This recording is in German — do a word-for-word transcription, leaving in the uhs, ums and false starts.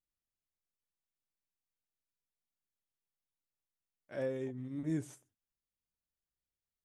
Ey, Mist.